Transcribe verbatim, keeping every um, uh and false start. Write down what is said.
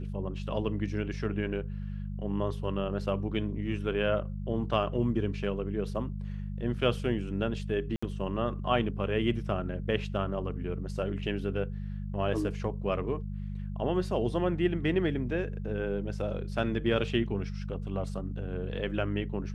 falan işte alım gücünü düşürdüğünü, ondan sonra mesela bugün yüz liraya on tane on birim şey alabiliyorsam enflasyon yüzünden işte bir yıl sonra aynı paraya yedi tane beş tane alabiliyorum. Mesela ülkemizde de maalesef çok var bu. Ama mesela o zaman diyelim benim elimde e, mesela sen de bir ara şeyi konuşmuştuk hatırlarsan, e, evlenmeyi konuşmuştuk.